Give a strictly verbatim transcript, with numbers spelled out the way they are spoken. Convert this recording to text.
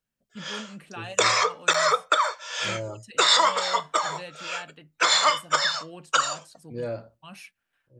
Die bunten Kleider und die Ja. rote Erde. Also der die Erde die Erde ist ja richtig rot dort, so richtig Ja. orange.